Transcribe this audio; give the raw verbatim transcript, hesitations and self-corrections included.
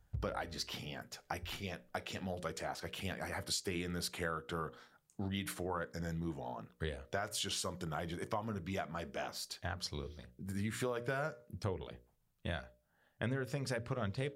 but I just can't. I can't. I can't multitask. I can't. I have to stay in this character, read for it, and then move on. Yeah, that's just something I just. If I'm going to be at my best, absolutely. Do you feel like that? Totally. Yeah, and there are things I put on tape